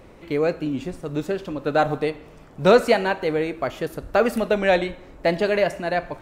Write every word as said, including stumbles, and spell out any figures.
केवळ तीनशे सदुसष्ट मतदार होते। धस यांना त्यावेळी पाचशे सत्तावीस मतं मिळाली। त्यांच्याकडे असणाऱ्या